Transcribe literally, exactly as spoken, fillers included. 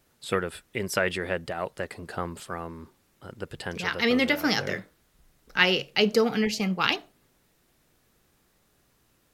sort of inside your head doubt that can come from uh, the potential. Yeah, I mean, they're definitely out there. there. I, I don't understand why.